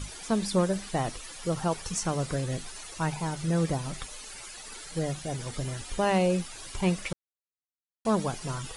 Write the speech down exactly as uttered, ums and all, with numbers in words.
Some sort of fete will help to celebrate it, I have no doubt, with an open-air play, tank or whatnot.